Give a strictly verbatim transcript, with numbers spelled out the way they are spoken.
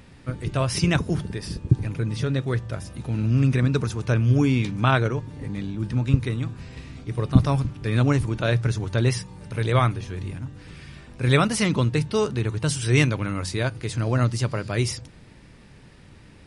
estaba sin ajustes en rendición de cuestas y con un incremento presupuestal muy magro en el último quinquenio, y por lo tanto estamos teniendo algunas dificultades presupuestales relevantes, yo diría, ¿no? Relevantes en el contexto de lo que está sucediendo con la universidad, que es una buena noticia para el país.